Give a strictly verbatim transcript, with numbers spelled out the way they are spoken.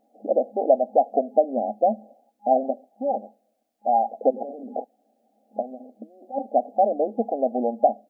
e adesso la nostra accompagnata ha un'azione, ha quell'azione che ha a che fare molto con la volontà.